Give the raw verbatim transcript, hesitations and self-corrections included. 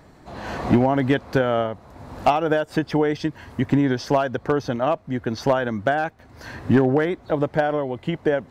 You want to get uh, out of that situation, you can either slide the person up, you can slide them back. Your weight of the paddler will keep that